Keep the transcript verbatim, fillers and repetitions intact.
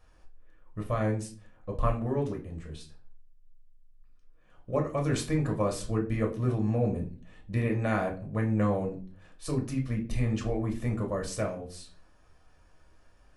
refines upon worldly interest. What others think of us would be of little moment, did it not, when known, so deeply tinge what we think of ourselves.